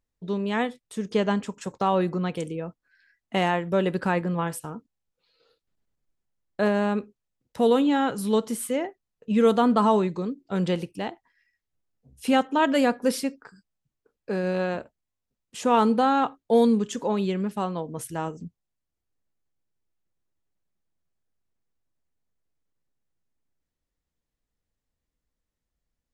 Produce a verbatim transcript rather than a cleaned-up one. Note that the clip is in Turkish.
olduğum yer Türkiye'den çok çok daha uyguna geliyor. Eğer böyle bir kaygın varsa. Ee, Polonya zlotisi Euro'dan daha uygun öncelikle. Fiyatlar da yaklaşık e, şu anda on buçuk on yirmi falan olması lazım.